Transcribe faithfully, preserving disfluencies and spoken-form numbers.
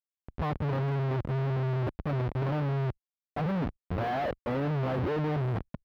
popular. I think that and like it was